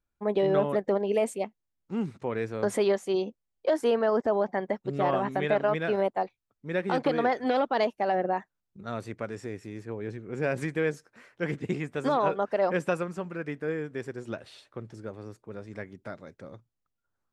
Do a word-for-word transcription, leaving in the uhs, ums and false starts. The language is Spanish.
Como yo vivo No, enfrente de una iglesia, mm, por eso. entonces yo sí, yo sí me gusta bastante escuchar No, mira, bastante rock y mira, metal. mira que yo Aunque no me, tuve. no lo parezca, la verdad. No, sí parece, sí, sí, obvio, sí. O sea, sí te ves lo que te dije, estás, No, ah, no creo. estás a un sombrerito de, de ser Slash con tus gafas oscuras y la guitarra y todo.